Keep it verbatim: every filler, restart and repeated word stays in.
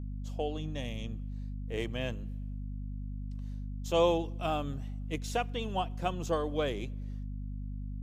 holy name, amen. So, um, accepting what comes our way